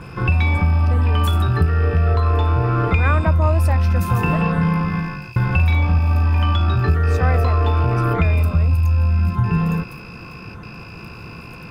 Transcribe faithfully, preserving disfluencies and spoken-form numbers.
Round up all this extra foam.